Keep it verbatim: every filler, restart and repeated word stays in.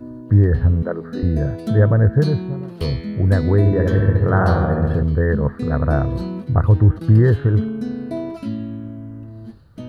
Vieja Andalucía, de amaneceres salados, una huella que clava en senderos labrados. Bajo tus pies el